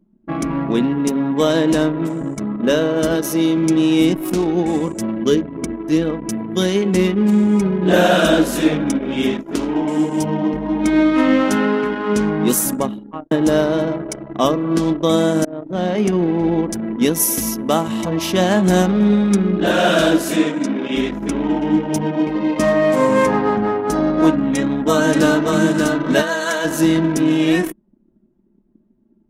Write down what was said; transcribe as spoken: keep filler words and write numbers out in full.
واللي انظلم لازم يثور ضد الظلم، لازم يثور. يصبح على أرضه غيور، يصبح شهم، لازم يثور. واللي انظلم لازم يثور